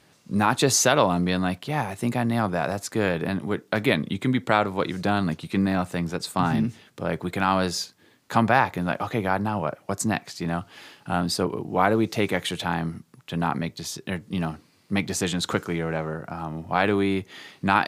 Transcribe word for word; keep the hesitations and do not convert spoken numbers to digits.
not just settle on being like, yeah, I think I nailed that. That's good. And what, again, you can be proud of what you've done. Like you can nail things. That's fine. Mm-hmm. But like we can always come back and like, okay, God, now what? What's next? You know? Um, so why do we take extra time to not make, dec- or, you know, make decisions quickly or whatever? Um, why do we not